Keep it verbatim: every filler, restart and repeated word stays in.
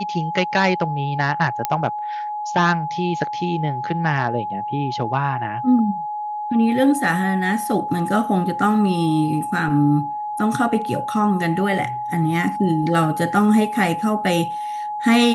ทิ้งใกล้ๆตรงนี้นะอาจจะต้องแบบสร้างที่สักที่หนึ่งขึ้นมาอะไรอย่างเงี้ยพี่ชว่านะอืมทีนี้เรื่องสาธารณสุขมันก็คงจะต้องมีความต้องเข้าไปเกี่ยวข้องกันด้วยแหละอันเนี้ยคือเราจะต้องให้ใครเข้าไปให้